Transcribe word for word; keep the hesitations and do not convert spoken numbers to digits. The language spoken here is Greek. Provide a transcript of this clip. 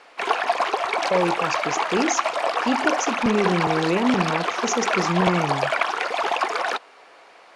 Ο υπασπιστής κοίταξε την Ειρηνούλα με μάτια ζεστισμένα.